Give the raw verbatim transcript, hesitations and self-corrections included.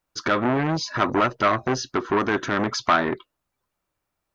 Governors have left office before their term expired.